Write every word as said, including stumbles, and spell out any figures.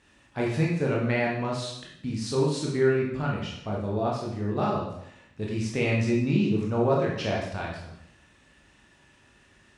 I think that a man must be so severely punished by the loss of your love that he stands in need of no other chastisement.